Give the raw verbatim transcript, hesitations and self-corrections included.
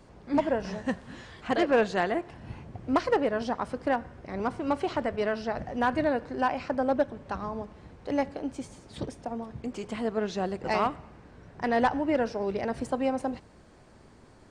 ما برجع. حدا بيرجع لك؟ ما حدا بيرجع على فكره، يعني ما في ما في حدا بيرجع، نادرا تلاقي حدا لبق بالتعامل، بتقول لك انت سوء استعمال. انت انت حدا بيرجع لك قطعه؟ انا لا مو بيرجعوا لي، انا في صبيه مثلا